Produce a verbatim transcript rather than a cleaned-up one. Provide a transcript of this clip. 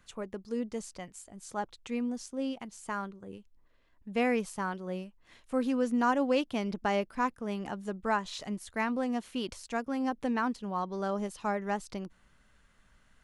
toward the blue distance and slept dreamlessly and soundly, very soundly, for he was not awakened by a crackling of the brush and scrambling of feet struggling up the mountain wall below his hard resting.